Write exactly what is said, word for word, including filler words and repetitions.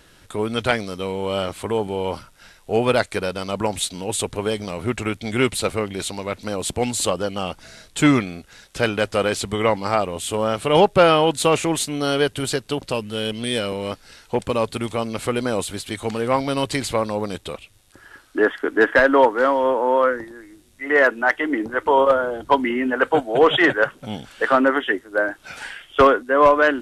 hvor undertegnede å få lov å overrekke det, denne blomsten, også på vegne av Hurtigruten Group selvfølgelig, som har vært med og sponset denne turen til dette reiseprogrammet her. Så for jeg håper, Odd Sars Olsen, vet du sitter opptatt mye, og håper at du kan følge med oss hvis vi kommer i gang med noe tilsvarende over nyttår. Det skal, det skal jeg love, og, og gleden er ikke mindre på, på min eller på vår side. Det kan jeg forsikre deg. Så det var vel